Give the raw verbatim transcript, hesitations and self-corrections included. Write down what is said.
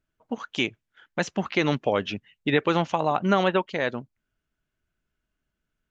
Por quê? Mas por que não pode? E depois vão falar, não, mas eu quero.